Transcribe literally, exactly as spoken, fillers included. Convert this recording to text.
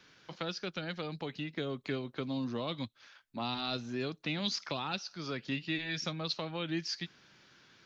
Confesso que eu também falei um pouquinho que eu, que eu, que eu não jogo, mas eu tenho uns clássicos aqui que são meus favoritos, que